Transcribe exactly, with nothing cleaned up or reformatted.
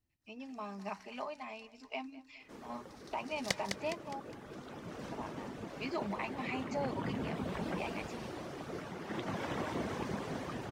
Thế nhưng mà gặp cái lỗi này, ví dụ em ờ, đánh này mà toàn chết thôi. Các bạn ạ. Ví dụ một anh mà hay chơi có kinh nghiệm thì anh lại chơi.